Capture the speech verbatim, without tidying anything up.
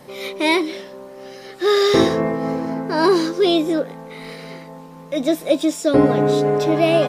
And uh, uh, please, it just it's just so much today.